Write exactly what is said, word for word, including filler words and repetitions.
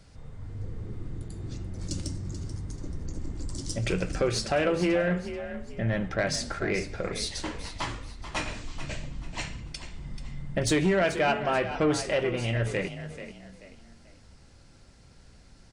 Enter the post title here, and then press create post. And so here I've got my post editing interface.